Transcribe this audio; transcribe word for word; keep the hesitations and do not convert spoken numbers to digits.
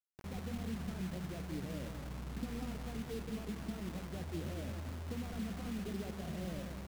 तुम्हारी जान ढक जाती है, तलवार तान पे तुम्हारी जान ढक जाती है, तुम्हारा मकान गिर जाता है।